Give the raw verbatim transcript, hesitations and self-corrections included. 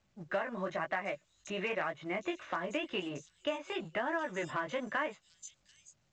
गर्म हो जाता है कि वे राजनीतिक फायदे के लिए कैसे डर और विभाजन का